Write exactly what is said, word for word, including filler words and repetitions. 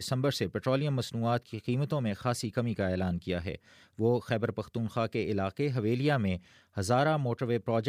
दिसंबर से पेट्रोलियम मसनूआत की कीमतों में खासी कमी का ऐलान किया है। वो खैबर पख्तूनख्वा के इलाके हवेलिया में हज़ारा मोटरवे प्रोजेक्ट